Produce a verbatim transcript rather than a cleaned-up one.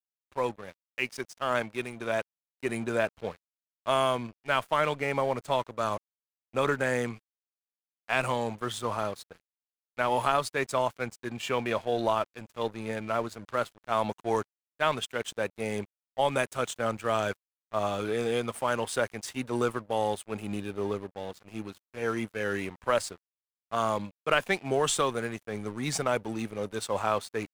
program. It takes its time getting to that getting to that point. Um, now, final game I want to talk about, Notre Dame at home versus Ohio State. Now, Ohio State's offense didn't show me a whole lot until the end. I was impressed with Kyle McCord down the stretch of that game on that touchdown drive. Uh, in, in the final seconds, he delivered balls when he needed to deliver balls, and he was very, very impressive. Um, but I think more so than anything, the reason I believe in this Ohio State